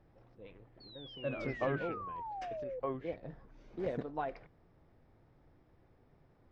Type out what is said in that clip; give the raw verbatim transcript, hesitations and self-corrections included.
thing. You've never seen an ocean, ocean, mate. It's an ocean. Yeah, yeah, but like,